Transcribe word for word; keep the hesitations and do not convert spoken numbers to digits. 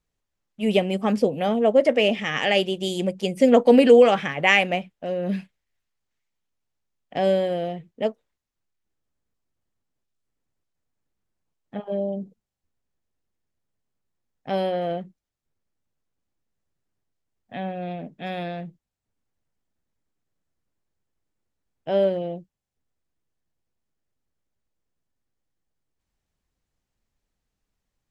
อยู่อย่างมีความสุขเนอะเราก็จะไปหาอะไรดีๆมากินซึ่งเราก็ไม่รู้เราหาได้ไหมเออเออแล้วเออเออเออเออเออ